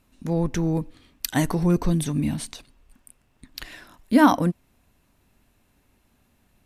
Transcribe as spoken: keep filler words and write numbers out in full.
wo du Alkohol konsumierst. Ja, und